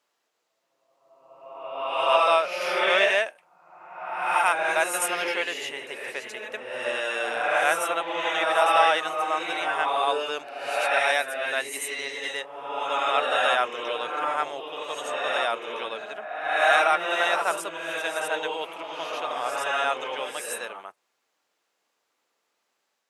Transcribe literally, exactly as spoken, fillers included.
Valla şöyle, ha, ben de sana şöyle bir şey teklif edecektim. Ee, ben sana bu konuyu biraz daha ayrıntılandırayım. Hem aldığım işte hayat belgesiyle ilgili konularda da yardımcı olabilirim. Hem okul konusunda da yardımcı olabilirim. Eğer aklına yatarsa bunun üzerine seninle bir oturup konuşalım abi. Sana yardımcı olmak isterim ben.